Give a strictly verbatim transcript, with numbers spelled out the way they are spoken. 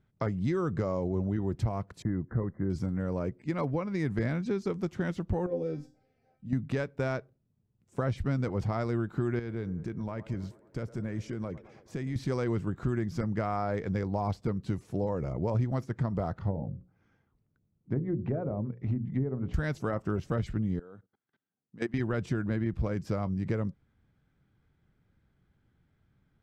a year ago when we would talk to coaches and they're like, you know, one of the advantages of the transfer portal is you get that freshman that was highly recruited and didn't like his destination. Like, say U C L A was recruiting some guy and they lost him to Florida. Well, he wants to come back home. Then you'd get him. He'd get him to transfer after his freshman year. Maybe he redshirted, maybe he played some. You get him